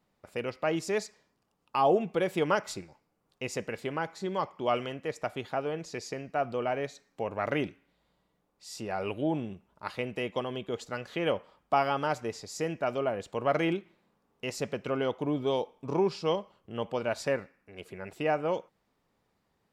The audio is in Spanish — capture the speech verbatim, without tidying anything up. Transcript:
terceros países a un precio máximo. Ese precio máximo actualmente está fijado en sesenta dólares por barril. Si algún agente económico extranjero paga más de sesenta dólares por barril, ese petróleo crudo ruso no podrá ser ni financiado